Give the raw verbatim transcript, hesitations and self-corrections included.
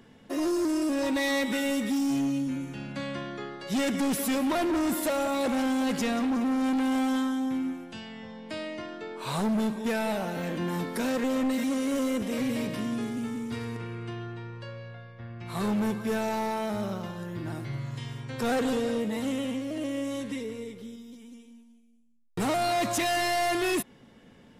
देगी ये दुश्मन सारा जमाना, हम प्यार न करने देगी, हम प्यार न करने देगी। ना चैन